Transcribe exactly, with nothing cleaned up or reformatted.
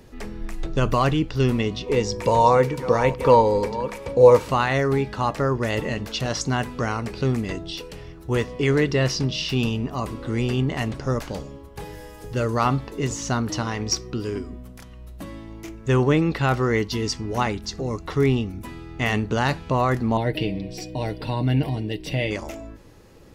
The body plumage is barred bright gold or fiery copper red and chestnut brown plumage with iridescent sheen of green and purple. The rump is sometimes blue. The wing coverage is white or cream, and black barred markings are common on the tail.